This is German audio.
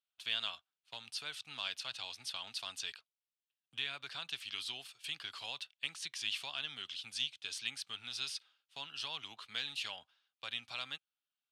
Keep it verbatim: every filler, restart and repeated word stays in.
Werner vom zwölften Mai zweitausendzweiundzwanzig. Der bekannte Philosoph Finkelkraut ängstigt sich vor einem möglichen Sieg des Linksbündnisses von Jean-Luc Mélenchon bei den Parlaments